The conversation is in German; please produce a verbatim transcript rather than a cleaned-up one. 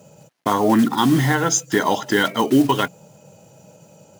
Baron Amherst, der auch der Eroberer